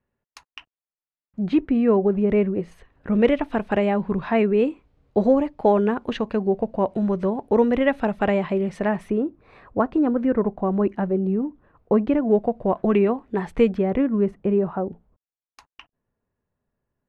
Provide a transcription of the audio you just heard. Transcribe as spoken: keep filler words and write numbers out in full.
G P U gũthiĩ Railways, rũmĩrĩra barabara ya Uhuru Highway, ũhũre kona ũcoke guoko kwa ũmotho, ũrũmĩrĩre barabara ya Haile Selassie, wakinya mũthiũrũrũko wa Moi Avenue, ũingĩre guoko kwa ũrĩo na stage ya Railways ĩrĩ o hau.